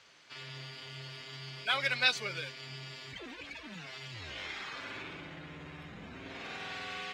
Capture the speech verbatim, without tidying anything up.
Now we're gonna mess with it.